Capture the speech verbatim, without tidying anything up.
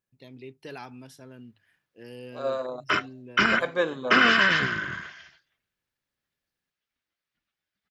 بتعمل ايه؟ بتلعب مثلا؟ آه أه بتنزل؟ بحب ال